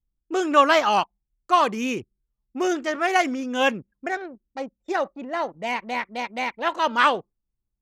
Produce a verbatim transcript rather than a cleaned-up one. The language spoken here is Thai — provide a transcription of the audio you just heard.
มึงโดนไล่ออกก็ดี มึงจะไม่ได้มีเงิน ไม่ต้องไปเที่ยวกินเหล้า แดก ๆ ๆ ๆ แล้วก็เมา